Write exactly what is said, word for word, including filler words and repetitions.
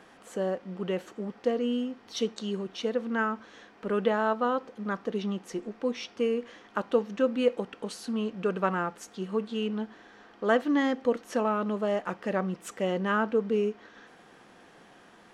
se bude v úterý třetího června prodávat na tržnici u pošty, a to v době od osmi do dvanácti hodin, levné porcelánové a keramické nádoby